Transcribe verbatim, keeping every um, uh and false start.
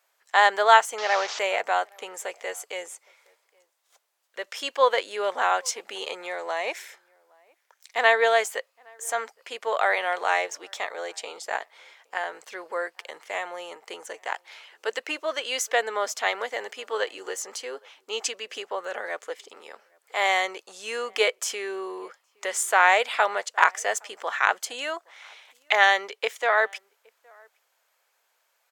Um, the last thing that I would say about things like this is the people that you allow to be in your life. And I realize that some people are in our lives, we can't really change that um, through work and family and things like that. But the people that you spend the most time with and the people that you listen to need to be people that are uplifting you. And you get to decide how much access people have to you. And if there are